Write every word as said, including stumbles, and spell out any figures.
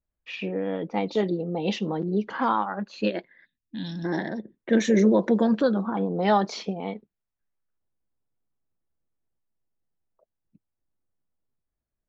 是在这里没什么依靠，而且，嗯，就是如果不工作的话也没有钱。